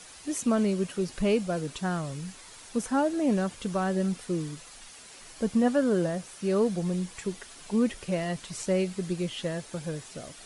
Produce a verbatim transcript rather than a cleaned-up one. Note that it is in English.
This money, which was paid by the town, was hardly enough to buy them food, but nevertheless the old woman took good care to save the bigger share for herself.